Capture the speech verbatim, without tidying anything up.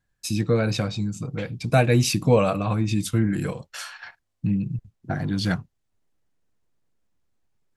奇奇怪怪的小心思，对，就大家一起过了，然后一起出去旅游，嗯，大概就这样。